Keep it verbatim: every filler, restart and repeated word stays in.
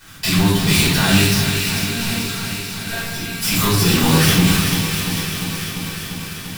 Cultivos vegetales, chicos del moderno.